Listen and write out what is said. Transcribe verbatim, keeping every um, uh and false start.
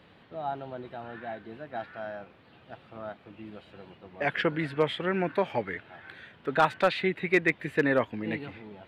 তো আনুমানিক আমার যে আইডিয়া যে গাছটা একশো একশো বিশ বছরের মতো একশো বিশ বছরের মতো হবে। তো গাছটা সেই থেকে দেখতেছেন এরকমই নাকি?